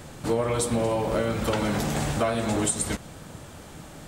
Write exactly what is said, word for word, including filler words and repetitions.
Govorili smo o eventualnim daljim mogućnostima.